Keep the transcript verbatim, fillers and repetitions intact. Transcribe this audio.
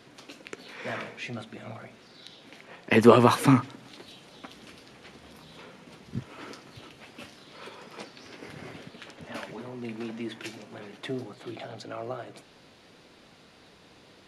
Elle doit avoir faim. Now, we only meet these people maybe two or three times in our lives.